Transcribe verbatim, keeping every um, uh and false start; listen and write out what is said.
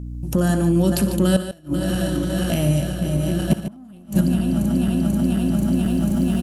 plano, um outro plano, é, é, então,